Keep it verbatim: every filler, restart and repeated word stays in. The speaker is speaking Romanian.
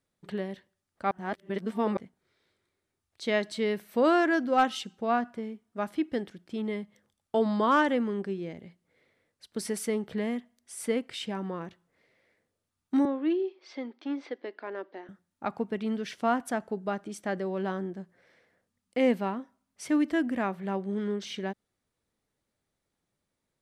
Claire, capăt după moarte. Ceea ce, fără doar și poate, va fi pentru tine o mare mângâiere, spuse Sinclair sec și amar. Maurice se întinse pe canapea, acoperindu-și fața cu batista de Olandă. Eva se uită grav la unul și la